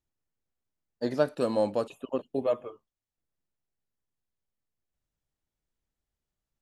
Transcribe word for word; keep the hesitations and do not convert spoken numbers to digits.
Exactement, bah, tu te retrouves un peu.